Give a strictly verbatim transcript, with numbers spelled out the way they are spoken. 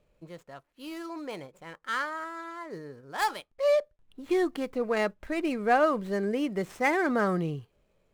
Just a few minutes, and I love it. Beep. You get to wear pretty robes and lead the ceremony.